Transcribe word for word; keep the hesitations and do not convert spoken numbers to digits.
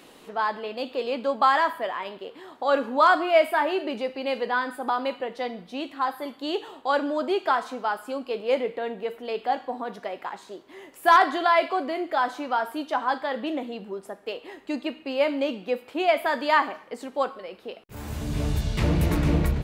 आशीर्वाद लेने के लिए दोबारा फिर आएंगे। और हुआ भी ऐसा ही। बीजेपी ने विधानसभा में प्रचंड जीत हासिल की और मोदी काशीवासियों के लिए रिटर्न गिफ्ट लेकर पहुंच गए काशी। सात जुलाई को दिन काशीवासी चाहकर भी नहीं भूल सकते, क्योंकि पीएम ने गिफ्ट ही ऐसा दिया है। इस रिपोर्ट में देखिए।